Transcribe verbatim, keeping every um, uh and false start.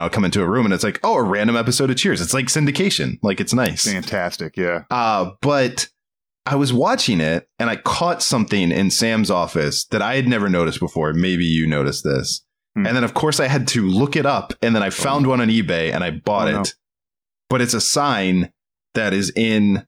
I'll come into a room and it's like, oh, a random episode of Cheers. It's like syndication. Like, it's nice. Fantastic. Yeah. Uh, but I was watching it and I caught something in Sam's office that I had never noticed before. Maybe you noticed this. Hmm. And then, of course, I had to look it up. And then I found oh. one on eBay and I bought oh, it. No. But it's a sign that is in